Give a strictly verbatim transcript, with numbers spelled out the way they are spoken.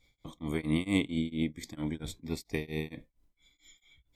вдъхновение и бихте могли да, да сте